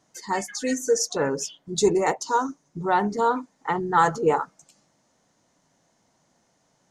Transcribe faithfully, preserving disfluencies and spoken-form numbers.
It has three sisters, Julieta, Brenda, and Nadia.